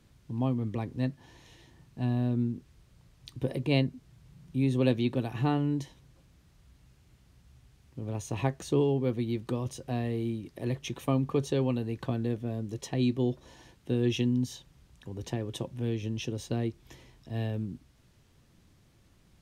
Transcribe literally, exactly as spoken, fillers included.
A moment blank then. Um, but again, use whatever you've got at hand. Whether that's a hacksaw, whether you've got a electric foam cutter, one of the kind of um, the table versions, or the tabletop version, should I say. Um,